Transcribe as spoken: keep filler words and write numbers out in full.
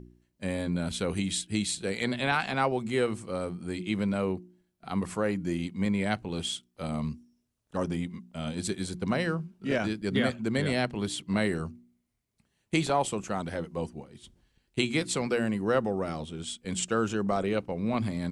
And uh, so he's he's and, and I and I will give uh, the even though I'm afraid the Minneapolis um, or the uh, is it is it the mayor? Yeah, the, the, yeah. the Minneapolis yeah. mayor. He's also trying to have it both ways. He gets on there and he rebel rouses and stirs everybody up on one hand,